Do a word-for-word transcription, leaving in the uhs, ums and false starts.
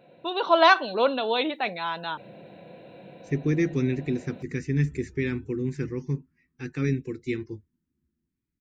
มึงเป็นคนแรกของรุ่นนะเว้ยที่แต่งงานอ่ะ Se puede poner que las aplicaciones que esperan por un cerrojo acaben por tiempo.